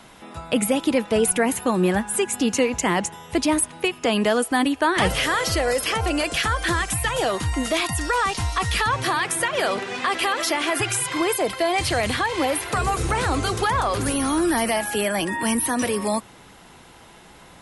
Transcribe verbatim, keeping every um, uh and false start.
Executive Base Dress Formula, sixty-two tabs for just fifteen dollars ninety-five. Akasha is having a car park sale. That's right, a car park sale. Akasha has exquisite furniture and homewares from around the world. We all know that feeling when somebody walks